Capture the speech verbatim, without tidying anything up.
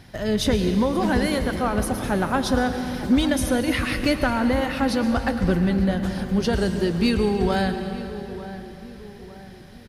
شيء. الموضوع هذا تقع على الصفحة العاشرة من الصريحة، حكيت على حجم أكبر من مجرد بيرو و